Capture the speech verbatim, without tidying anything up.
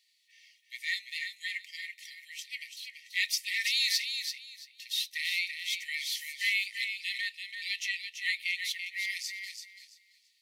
within the agreed upon coverage limits. It's that easy to stay stress-free and limit budget breaking surprises.